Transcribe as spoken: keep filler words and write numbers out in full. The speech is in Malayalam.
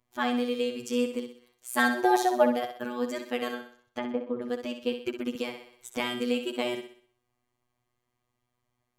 ഫൈനലിലെ വിജയത്തിൽ സന്തോഷം കൊണ്ട് റോജർ ഫെഡറർ തന്റെ കുടുംബത്തെ കെട്ടിപ്പിടിക്കാൻ സ്റ്റാൻഡിലേക്ക് കയറി.